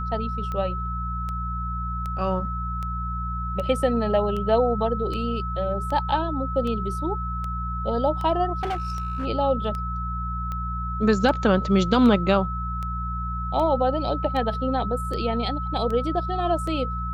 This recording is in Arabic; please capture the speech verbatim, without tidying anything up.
خريفي شوية، اه بحيث ان لو الجو برضو ايه آه، سقع ممكن يلبسوه، آه، لو حرر خلاص يقلعوا الجاكيت. بالظبط، ما انت مش ضامنه الجو. اه وبعدين قلت احنا داخلين، بس يعني انا احنا اوريدي داخلين على صيف،